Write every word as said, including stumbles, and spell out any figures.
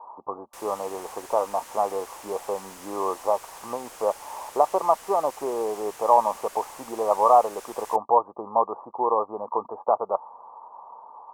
di posizione del segretario nazionale del C S M U Zach Smith. L'affermazione che però non sia possibile lavorare le pietre composite in modo sicuro viene contestata da